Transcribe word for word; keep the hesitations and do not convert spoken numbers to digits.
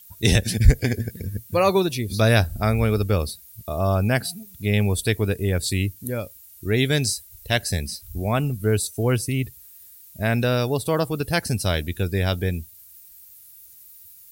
Yeah. But I'll go with the Chiefs. But yeah, I'm going with the Bills. Uh, next game, we'll stick with the A F C. Yeah. Ravens, Texans. One versus four seed. And uh, we'll start off with the Texans side because they have been